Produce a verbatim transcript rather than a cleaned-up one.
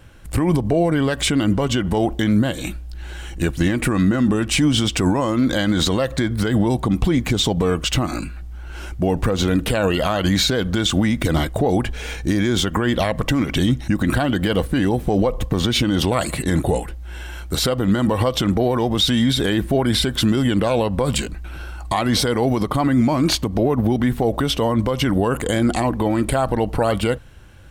through the board election and budget vote in May. If the interim member chooses to run and is elected, they will complete Kisselberg's term. Board President Carrie Eide said this week, and I quote, "It is a great opportunity. You can kind of get a feel for what the position is like," end quote. The seven-member Hudson board oversees a forty-six million dollars budget. Eide said over the coming months, the board will be focused on budget work and outgoing capital projects.